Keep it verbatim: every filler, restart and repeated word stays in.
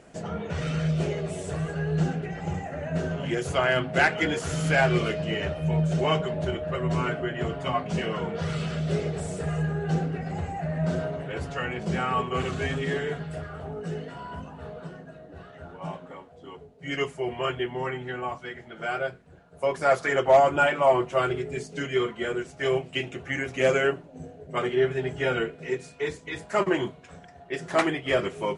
Yes, I am back in the saddle again, folks. Welcome to the Clever Minds Radio Talk Show. Let's turn this down a little bit here. Welcome to a beautiful Monday morning here in Las Vegas, Nevada. Folks, I've stayed up all night long trying to get this studio together, still getting computers together, trying to get everything together. It's it's it's coming. It's coming together, folks.